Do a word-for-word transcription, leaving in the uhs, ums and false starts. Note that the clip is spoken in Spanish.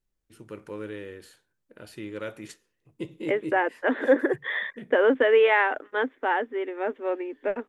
superpoderes así gratis. Exacto. Todo sería más fácil y más bonito.